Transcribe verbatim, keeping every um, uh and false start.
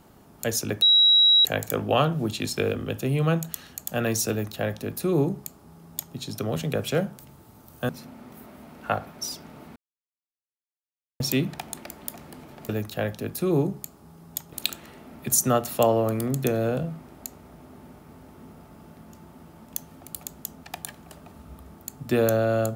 I select character one, which is the MetaHuman, and I select character two, which is the motion capture, and it happens. See, select character two, it's not following the the